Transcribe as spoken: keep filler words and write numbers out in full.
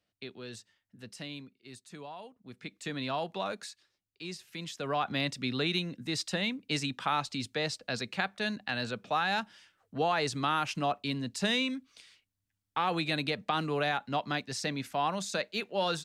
It was the team is too old. We've picked too many old blokes. Is Finch the right man to be leading this team? Is he past his best as a captain and as a player? Why is Marsh not in the team? Are we going to get bundled out, not make the semi-finals? So it was